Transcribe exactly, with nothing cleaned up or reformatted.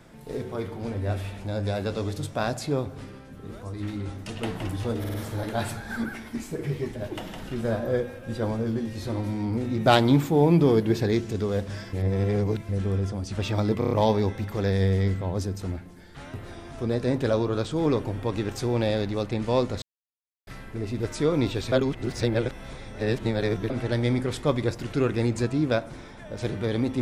E poi il comune gli ha, gli ha dato questo spazio e poi, e poi i visuali della Grazia, eh, diciamo, ci sono un, i bagni in fondo e due salette dove, eh, dove insomma, si facevano le prove o piccole cose, insomma. Fondamentalmente lavoro da solo, con poche persone di volta in volta. Nelle situazioni c'è sempre per la mia microscopica struttura organizzativa sarebbe veramente